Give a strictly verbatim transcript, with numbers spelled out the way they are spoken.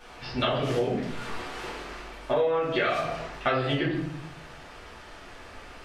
Das ist ein Autodrom. Und ja, also hier gibt